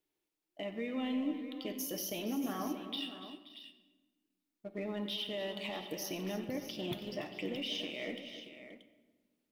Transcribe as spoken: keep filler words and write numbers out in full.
Everyone gets the same amount. Everyone should have the same number of candies after they're shared.